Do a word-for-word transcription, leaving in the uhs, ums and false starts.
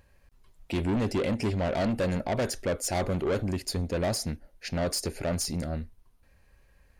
Gewöhne dir endlich mal an, deinen Arbeitsplatz sauber und ordentlich zu hinterlassen, schnauzte Franz ihn an.